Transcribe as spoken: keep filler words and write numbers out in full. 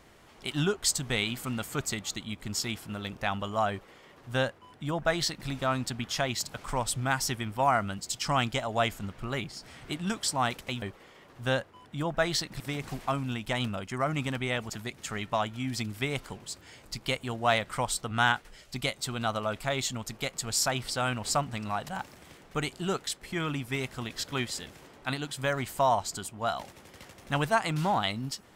It looks to be, from the footage that you can see from the link down below, that you're basically going to be chased across massive environments to try and get away from the police. It looks like a that you're basically vehicle-only game mode. You're only going to be able to victory by using vehicles to get your way across the map, to get to another location, or to get to a safe zone or something like that. But it looks purely vehicle exclusive, and it looks very fast as well. Now with that in mind,